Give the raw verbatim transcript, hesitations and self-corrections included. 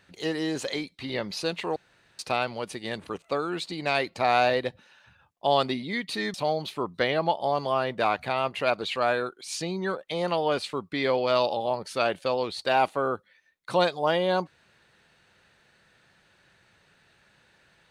It is eight p m Central. It's time once again for Thursday Night Tide on the YouTube homes for Bama Online dot com. Travis Schreier, senior analyst for B O L, alongside fellow staffer Clint Lamb.